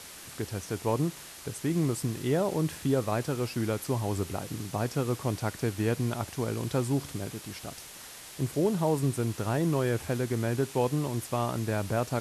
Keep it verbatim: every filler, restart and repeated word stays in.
getestet worden. Deswegen müssen er und vier weitere Schüler zu Hause bleiben. Weitere Kontakte werden aktuell untersucht, meldet die Stadt. In Frohnhausen sind drei neue Fälle gemeldet worden, und zwar an der Bertha